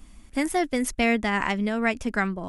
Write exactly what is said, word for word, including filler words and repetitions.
Since I've been spared that, I've no right to grumble.